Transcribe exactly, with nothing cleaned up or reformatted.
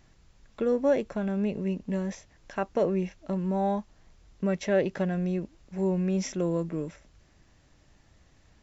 global economic weakness coupled with A more mature economy would mean slower growth